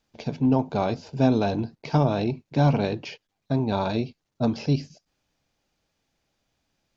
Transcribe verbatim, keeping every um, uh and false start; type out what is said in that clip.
cefnogaeth, felen, cae, garej, angau, ymhlith